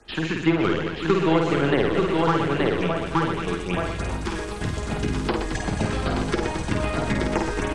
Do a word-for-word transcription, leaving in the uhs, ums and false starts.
时事经纬，更多新闻内容，更多新闻内容，欢迎收听。